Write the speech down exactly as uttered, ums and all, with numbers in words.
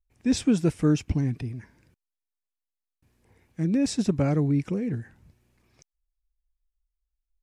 This was the first planting. And this is about a week later.